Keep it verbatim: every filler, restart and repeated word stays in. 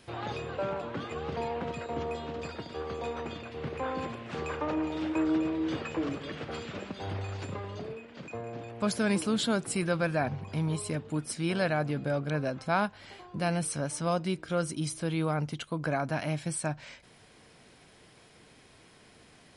Poštovani slušalci, dobar dan. Emisija Put svile, Radio Beograda dva, danas vas vodi kroz istoriju antičkog grada Efesa.